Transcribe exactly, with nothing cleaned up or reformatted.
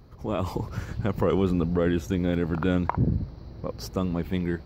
Wow, that probably wasn't the brightest thing I'd ever done. About stung my finger.